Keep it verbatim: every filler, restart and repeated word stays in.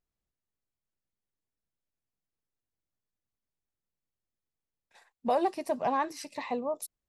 بقول لك ايه، طب انا عندي فكره حلوه.